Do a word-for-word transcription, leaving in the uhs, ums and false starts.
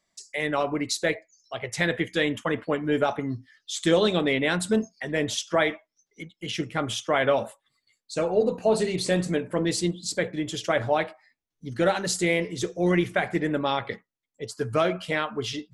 and I would expect like a ten or fifteen, twenty point move up in sterling on the announcement, and then straight, it, it should come straight off. So all the positive sentiment from this expected interest rate hike, you've got to understand, is already factored in the market. It's the vote count, which